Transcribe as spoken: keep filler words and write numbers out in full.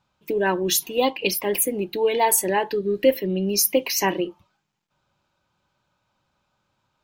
Egitura guztiak estaltzen dituela salatu dute feministek sarri.